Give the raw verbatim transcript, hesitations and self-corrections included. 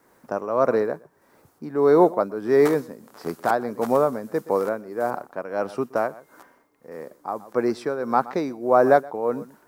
la barrera, y luego cuando lleguen, se, se instalen cómodamente, podrán ir a cargar su tag eh, a precio además que iguala con